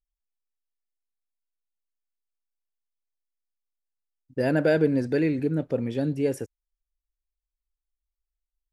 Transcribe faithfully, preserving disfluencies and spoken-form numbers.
ده انا بقى بالنسبه لي الجبنه البارميجان دي اساسيه.